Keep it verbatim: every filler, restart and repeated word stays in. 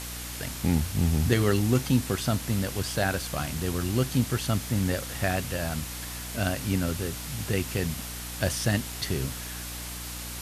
thing. Mm-hmm. They were looking for something that was satisfying. They were looking for something that had, um, uh, you know, that they could assent to.